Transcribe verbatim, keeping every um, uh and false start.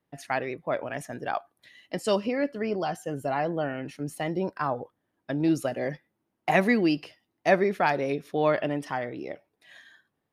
next Friday report when I send it out. And so here are three lessons that I learned from sending out a newsletter every week, every Friday for an entire year.